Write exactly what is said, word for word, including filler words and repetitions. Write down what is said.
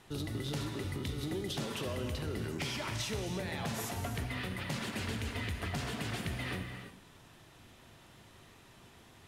There's, there's, there's an insult to our intelligence. Shut your mouth!